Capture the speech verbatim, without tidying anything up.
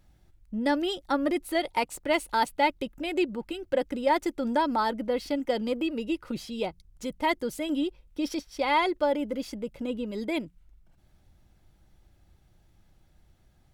नमीं 'अमृतसर ऐक्सप्रैस' आस्तै टिकटें दी बुकिंग प्रक्रिया च तुं'दा मार्गदर्शन करने दी मिगी खुशी ऐ, जित्थै तुसें गी किश शैल परिद्रिश्श दिक्खने गी मिलदे न।